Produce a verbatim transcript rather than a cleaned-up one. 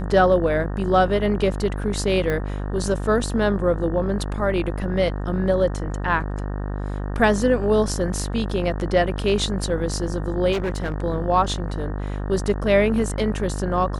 Delaware, beloved and gifted crusader, was the first member of the Woman's Party to commit a militant act. President Wilson, speaking at the dedication services of the Labor Temple in Washington, was declaring his interest in all